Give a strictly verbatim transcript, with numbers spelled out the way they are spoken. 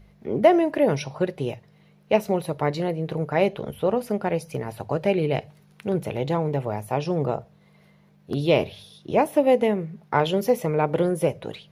Dă-mi un creion și o hârtie. I-a smuls o pagină dintr-un caiet unsuros în care își ținea socotelile. Nu înțelegea unde voia să ajungă. Ieri, ia să vedem, ajunsesem la brânzeturi.